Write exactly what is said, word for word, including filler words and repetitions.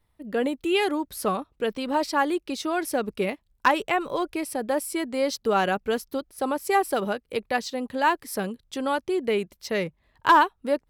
गणितीय रूपसँ प्रतिभाशाली किशोरसबकेँ आईएमओ के सदस्य देश द्वारा प्रस्तुत समस्यासभक एकटा शृंखलाक सङ्ग चुनौती दैत छै आ व्यक्तिगत